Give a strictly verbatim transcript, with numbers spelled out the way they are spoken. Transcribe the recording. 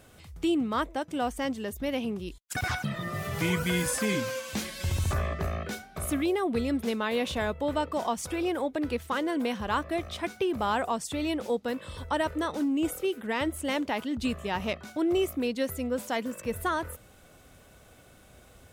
तीन माह तक लॉस एंजलिस में रहेंगी। बीबीसी। सेरेना विलियम्स ने मारिया शारापोवा को ऑस्ट्रेलियन ओपन के फाइनल में हराकर छठी बार ऑस्ट्रेलियन ओपन और अपना उन्नीसवीं ग्रैंड स्लैम टाइटल जीत लिया है। उन्नीस मेजर सिंगल्स टाइटल्स के साथ